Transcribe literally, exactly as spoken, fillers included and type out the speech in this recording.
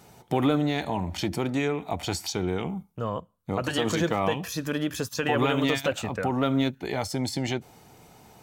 Podle mě on přitvrdil a přestřelil. No. Jo, a teď jakože teď přitvrdí, přestřelí a bude mu to stačit. A podle mě, já si myslím, že